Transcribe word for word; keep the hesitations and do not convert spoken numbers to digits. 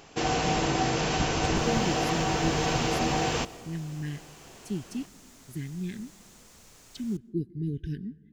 Chúng tôi được xem những lăng mạ, chỉ trích, dán nhãn. Trong một cuộc mâu thuẫn